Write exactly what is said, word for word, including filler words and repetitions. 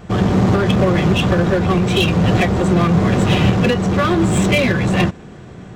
Large orange for her home team, the Texas Longhorns. But it's from stairs at